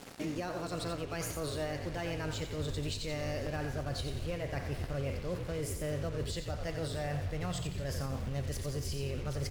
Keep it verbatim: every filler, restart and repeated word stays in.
Ja uważam, Szanowni Państwo, że udaje nam się tu rzeczywiście realizować wiele takich projektów. To jest dobry przykład tego, że pieniążki, które są w dyspozycji mazowieckiego